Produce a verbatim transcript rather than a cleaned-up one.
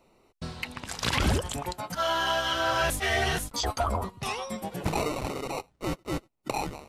Glasses.